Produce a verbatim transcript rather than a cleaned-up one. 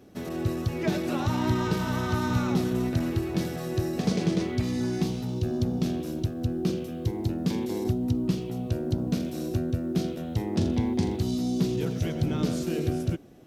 You're driven out since